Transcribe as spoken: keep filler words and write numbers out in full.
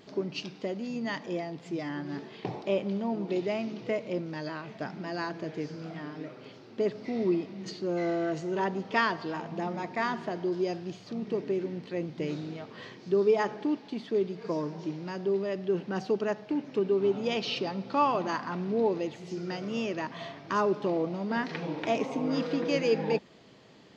concittadina e anziana, è non vedente e malata, malata terminale. Per cui sradicarla da una casa dove ha vissuto per un trentennio, dove ha tutti i suoi ricordi, ma, dove, ma soprattutto dove riesce ancora a muoversi in maniera autonoma, eh, significherebbe